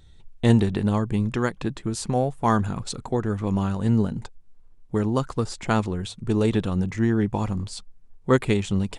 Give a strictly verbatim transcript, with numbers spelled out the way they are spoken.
ended in our being directed to a small farmhouse a quarter of a mile inland, where luckless travellers, belated on the dreary bottoms, were occasionally